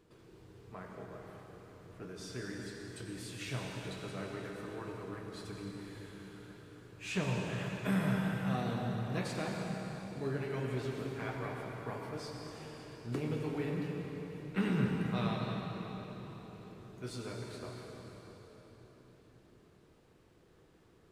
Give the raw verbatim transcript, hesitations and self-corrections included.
my whole life for this series to be shown, just as I waited for Lord of the Rings to be shown. um, next time, we're going to go visit with Pat Rothfuss. Name of the Wind. um, this is epic stuff.